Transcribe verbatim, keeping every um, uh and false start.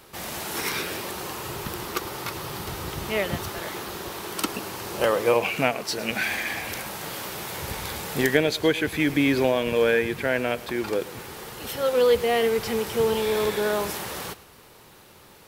Here, that's better. There we go. Now it's in. You're gonna squish a few bees along the way. You try not to, but... I feel really bad every time you kill one of your little girls.